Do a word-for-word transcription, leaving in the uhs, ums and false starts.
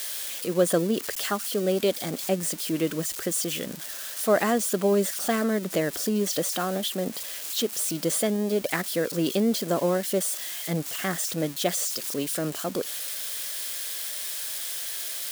It was a leap calculated and executed with precision, for as the boys clamored their pleased astonishment, Gypsy descended accurately into the orifice and passed majestically from public.